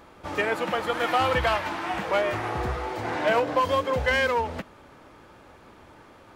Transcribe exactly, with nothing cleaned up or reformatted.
Tiene suspensión de fábrica, pues es un poco truquero.